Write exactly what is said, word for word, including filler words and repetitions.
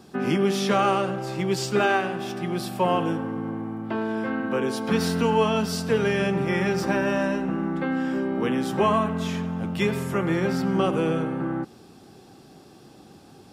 He was shot, he was slashed, he was fallen, but his pistol was still in his hand. When his watch, a gift from his mother,